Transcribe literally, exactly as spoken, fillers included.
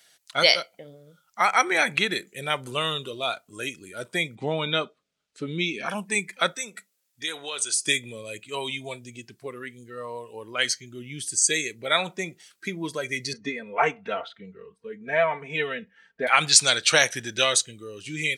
I, that, th- uh, I, I mean, I get it, and I've learned a lot lately. I think growing up, for me, I don't think I think there was a stigma like, oh, you wanted to get the Puerto Rican girl or the light skinned girl. You used to say it, but I don't think people was like they just didn't like dark skinned girls. Like now, I'm hearing that I'm just not attracted to dark skinned girls. You hearing